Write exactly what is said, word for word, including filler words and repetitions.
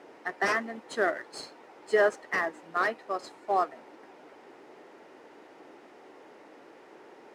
Abandoned church, just as night was falling.